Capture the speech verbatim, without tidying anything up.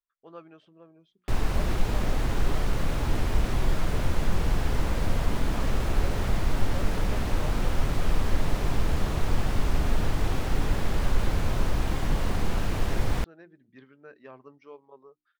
Ona biniyorsun, buna biniyorsun. Ne bileyim, birbirine yardımcı olmalı.